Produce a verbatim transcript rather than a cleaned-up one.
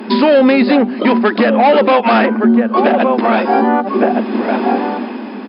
So amazing, you'll forget all about my, forget all about my bad breath.